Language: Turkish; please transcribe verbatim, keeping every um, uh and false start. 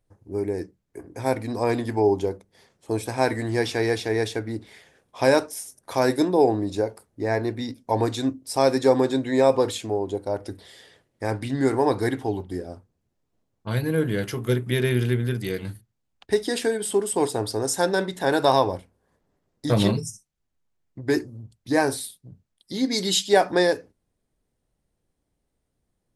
Böyle her gün aynı gibi olacak. Sonuçta her gün yaşa yaşa yaşa bir hayat kaygın da olmayacak. Yani bir amacın sadece amacın dünya barışı mı olacak artık? Yani bilmiyorum ama garip olurdu ya. Aynen öyle ya. Çok garip bir yere evrilebilirdi yani. Peki ya şöyle bir soru sorsam sana. Senden bir tane daha var. Tamam. İkiniz be- yani s- iyi bir ilişki yapmaya